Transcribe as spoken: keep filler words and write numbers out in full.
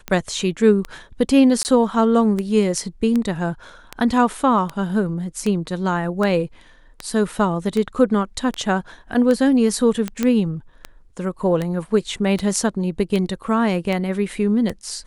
breath she drew, Bettina saw how long the years had been to her, and how far her home had seemed to lie away, so far that it could not touch her, and was only a sort of dream, the recalling of which made her suddenly begin to cry again every few minutes.